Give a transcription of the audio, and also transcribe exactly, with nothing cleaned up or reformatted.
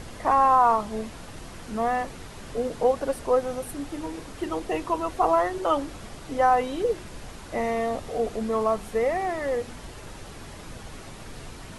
carro, né? Um, outras coisas assim que não, que não tem como eu falar não. E aí, é, o, o meu lazer